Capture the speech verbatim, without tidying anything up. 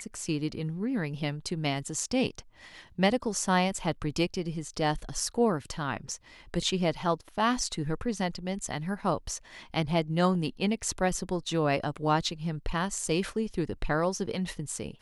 succeeded in rearing him to man's estate. Medical science had predicted his death a score of times, but she had held fast to her presentiments and her hopes, and had known the inexpressible joy of watching him pass safely through the perils of infancy.